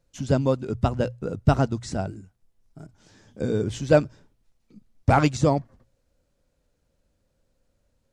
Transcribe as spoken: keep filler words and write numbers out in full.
sous un mode paradoxal. Euh, sous un, par exemple,